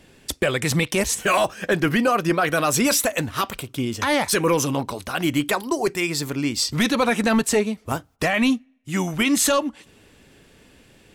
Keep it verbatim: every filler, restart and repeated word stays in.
Spelletjes met kerst. Ja, en de winnaar die mag dan als eerste een hapje kiezen. Ah, ja. Zeg maar, onze onkel Danny, die kan nooit tegen zijn verlies. Weet je wat je dan moet zeggen? Wat? Danny, you win some...